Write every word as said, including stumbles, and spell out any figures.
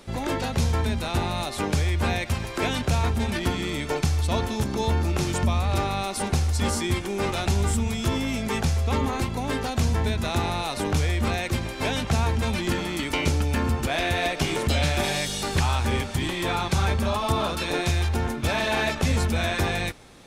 Conta do pedaço, Way Black, canta comigo. Solta o corpo no espaço, se segura no swing. Toma conta do pedaço, Way Black, canta comigo. Black is black, arrepia, my brother. Black is black.